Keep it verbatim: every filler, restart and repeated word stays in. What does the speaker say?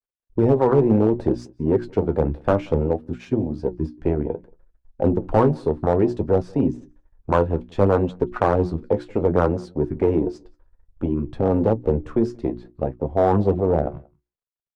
We have already noticed the extravagant fashion of the shoes at this period, and the points of Maurice de Blasis might have challenged the prize of extravagance with the gayest, being turned up and twisted like the horns of a ram.